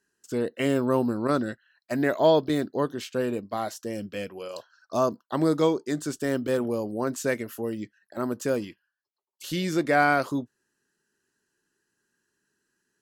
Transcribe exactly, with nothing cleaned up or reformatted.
and Roman Runner, and they're all being orchestrated by Stan Bedwell. Um, I'm going to go into Stan Bedwell one second for you, and I'm going to tell you, he's a guy who